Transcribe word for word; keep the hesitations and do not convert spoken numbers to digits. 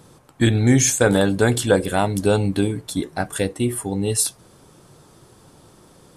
Une muge femelle d'un kilogramme donne d'œufs qui apprêtés fournissent